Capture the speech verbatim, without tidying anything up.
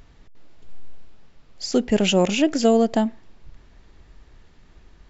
супер жоржик золото